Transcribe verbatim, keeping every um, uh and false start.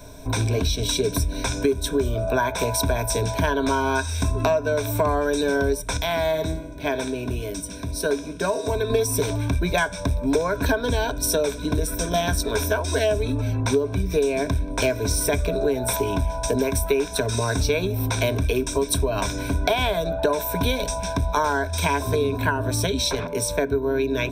relationships between black expats in Panama, other foreigners, and Panamanians. So you don't want to miss it. We got more coming up, so if you missed the last one, don't worry. We'll be there every second Wednesday. The next dates are March eighth and April twelfth. And don't forget, our Cafe and Conversation is February nineteenth.